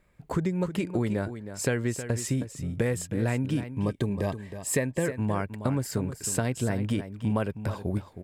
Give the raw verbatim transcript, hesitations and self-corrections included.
ꯈꯨꯗꯤꯡꯃꯛꯀꯤ ꯑꯣꯏꯅ ꯁꯔꯚꯤꯁ ꯑꯁꯤ ꯕꯦꯖ ꯂꯥꯏꯟꯒꯤ ꯃꯇꯨꯡꯗ ꯁꯦꯟꯇꯔ ꯃꯥꯔꯛ ꯑꯃꯁꯨꯡ ꯁꯥꯏꯗ ꯂꯥꯏꯟꯒꯤ ꯃꯔꯛꯇ ꯍꯧꯏ꯫